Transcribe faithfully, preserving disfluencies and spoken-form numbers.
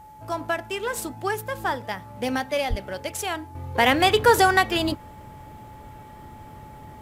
Compartir la supuesta falta de material de protección para médicos de una clínica